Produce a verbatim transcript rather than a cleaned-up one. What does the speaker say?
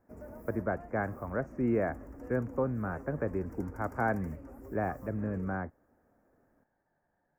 ปฏิบัติการของรัสเซียเริ่มต้นมาตั้งแต่เดือนกุมภาพันธ์และดำเนินมา